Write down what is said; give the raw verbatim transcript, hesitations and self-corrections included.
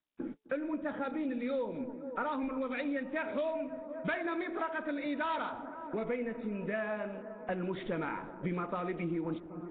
المنتخبين اليوم راهم الوضعية نتاعهم بين مطرقة الإدارة وبين سندان المجتمع بمطالبه